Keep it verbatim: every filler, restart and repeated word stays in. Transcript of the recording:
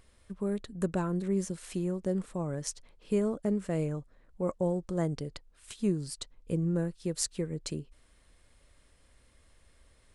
Toward the boundaries of field and forest, hill and vale were all blended, fused in murky obscurity.